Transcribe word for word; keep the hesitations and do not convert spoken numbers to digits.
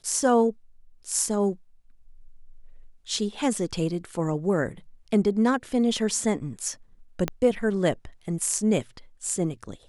So, so... She hesitated for a word and did not finish her sentence, but bit her lip and sniffed cynically.